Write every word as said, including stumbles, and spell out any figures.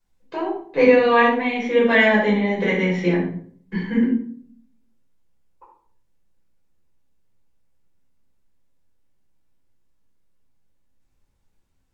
pero igual me sirve para tener entretención.